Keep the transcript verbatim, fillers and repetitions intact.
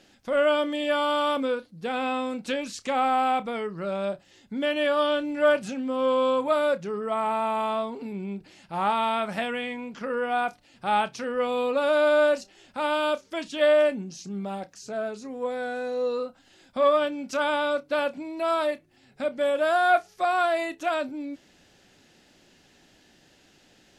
From Yarmouth down to Scarborough, many hundreds more were drowned. Of herring craft, our trawlers, our fishing smacks as well. Who went out that night, a bit of fight and